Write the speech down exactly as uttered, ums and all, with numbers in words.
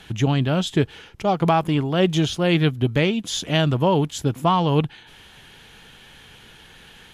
joined us to talk about the legislative debates and the votes that followed.